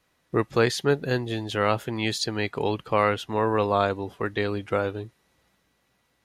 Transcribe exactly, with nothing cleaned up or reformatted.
Replacement engines are often used to make old cars more reliable for daily driving.